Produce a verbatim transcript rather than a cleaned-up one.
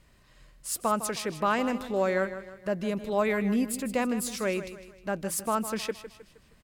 Sponsorship by an employer, that the employer needs to demonstrate that the sponsorship